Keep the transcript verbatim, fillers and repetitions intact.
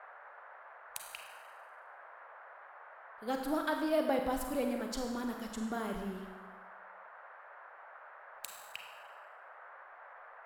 Gatua athire bypass kuria nyama choma na kachumbari.